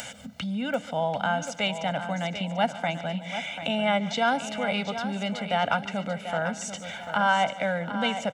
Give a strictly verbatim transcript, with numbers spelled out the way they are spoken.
beautiful uh, space down at four nineteen West Franklin, and just were able to move into that October first, uh, or late September.